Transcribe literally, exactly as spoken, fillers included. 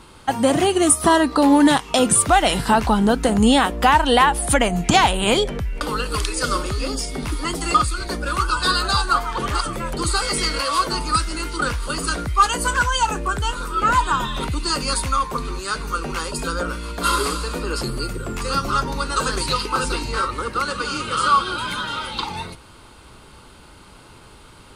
de regresar con una expareja cuando tenía a Carla frente a él. ¿Hablar con Cristian Domínguez? La entrego, solo te pregunto, Carla, no, no, no. Tú sabes el rebote que va a tener tu respuesta. Por eso no voy a responder nada. Tú te darías una oportunidad con alguna extra, ¿verdad? Pregúntame, pero sin micro. Tengan una muy buena relación. No le pellizques, no le pellizques, no.